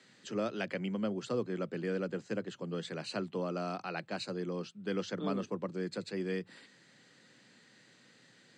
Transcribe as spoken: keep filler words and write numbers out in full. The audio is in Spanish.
La, la que a mí me ha gustado, que es la pelea de la tercera, que es cuando es el asalto a la, a la casa de los, de los hermanos mm. por parte de Chacha y de...